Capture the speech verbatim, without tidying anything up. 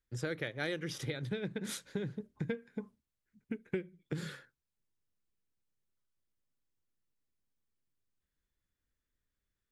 It's okay. I understand.